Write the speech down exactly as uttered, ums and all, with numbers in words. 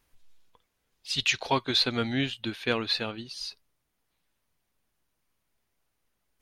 Si tu crois que ça m'amuse de faire le service…